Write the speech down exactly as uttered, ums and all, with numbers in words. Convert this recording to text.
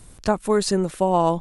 Top Force in the fall.